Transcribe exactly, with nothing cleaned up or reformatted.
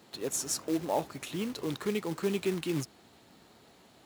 Jetzt ist oben auch gecleant und König und Königin gehen